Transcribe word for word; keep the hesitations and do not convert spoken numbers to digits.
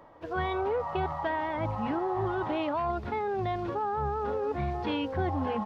When you get back, you'll be all tender and warm. Gee, couldn't we